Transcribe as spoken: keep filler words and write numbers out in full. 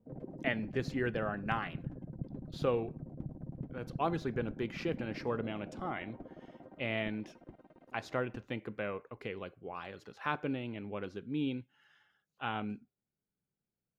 and this year there are nine. So that's obviously been a big shift in a short amount of time. And I started to think about, okay, like, why is this happening and what does it mean? Um,